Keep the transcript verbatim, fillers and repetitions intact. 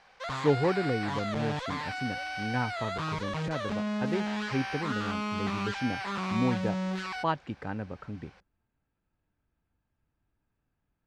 ꯁꯣꯍꯣꯔꯗ ꯂꯩꯔꯤꯕ ꯃꯤꯑꯣꯏꯁꯤꯡ ꯑꯁꯤꯅ ꯉꯥ ꯐꯥꯕ ꯈꯨꯗꯣꯡꯆꯥꯗꯕ ꯑꯗꯩ ꯍꯩꯇꯕ ꯃꯌꯥꯝ ꯂꯩꯔꯤꯕꯁꯤꯅ ꯃꯣꯏꯗ ꯄꯥꯠꯀꯤ ꯀꯥꯟꯅꯕ ꯈꯪꯗꯦ꯫